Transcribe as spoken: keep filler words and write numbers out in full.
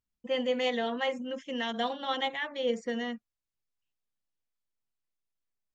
entender melhor, mas no final dá um nó na cabeça, né?